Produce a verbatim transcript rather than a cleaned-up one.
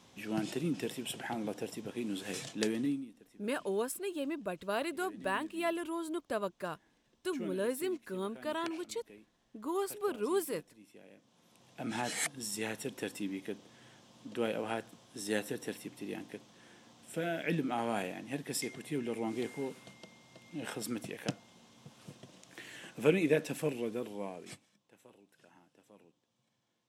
جوانترین ترتیب سبحان الله ترتیبەکەی نوزهەیە لەوێنەی نییە ترتیب مےٚ اوس نہٕ ییٚمہِ بٹوارِ دۄہ بینک یلہٕ روزنُک توقع تہٕ مُلٲزِم کٲم کران وٕچھِتھ گوس بہٕ روٗزِتھ ئەم هات زیاتر ترتیبی کرد دوای ئەو هات زیاتر ترتیب تریان کرد فعلم ئاوایە يعني هەر کەسێک کوتیە و لە ڕوانگەی خۆ خزمەتی ئەکات فەرمی إذا تفرد الراوي تفرد كها تفرد